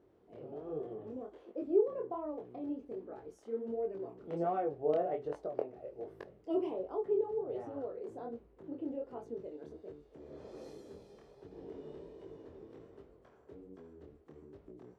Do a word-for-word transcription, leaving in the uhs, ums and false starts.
Mm. Yeah. If you want to borrow anything, Bryce, you're more than welcome. You know, I would. I just don't think it will fit. Okay. Okay. No worries. Yeah. No worries. Um, we can do a costume fitting or something.